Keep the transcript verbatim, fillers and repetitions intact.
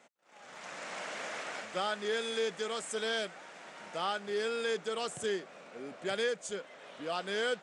دانييل دي روسي الان، دانييل دي روسي، البيانيتش، بيانيتش